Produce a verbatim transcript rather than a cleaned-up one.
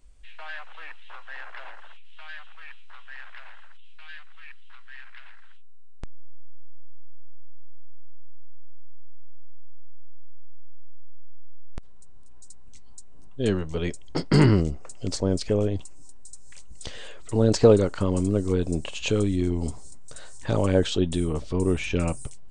Hey everybody, it's Lance Kelly from Lance Kelly dot com. I'm going to go ahead and show you how I actually do a Photoshop